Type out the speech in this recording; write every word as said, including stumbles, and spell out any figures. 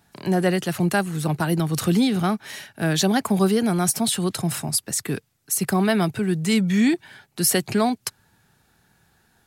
Nadalette Lafonta, vous en parlez dans votre livre. Hein. Euh, j'aimerais qu'on revienne un instant sur votre enfance, parce que c'est quand même un peu le début de cette lente